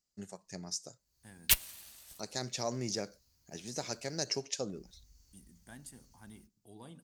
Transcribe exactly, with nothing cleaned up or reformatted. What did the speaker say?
En ufak temasta. Evet. Hakem çalmayacak. Yani bizde hakemler çok çalıyorlar. Bence hani olayın